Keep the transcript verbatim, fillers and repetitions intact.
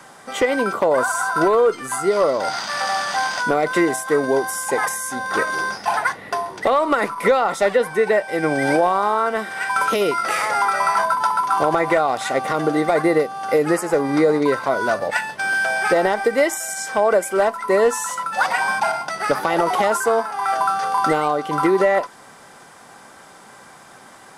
Training course, World Zero. No, actually it's still World six Secret. Oh my gosh, I just did it in one take. Oh my gosh, I can't believe I did it. And this is a really, really hard level. Then after this, all that's left is the final castle. Now you can do that.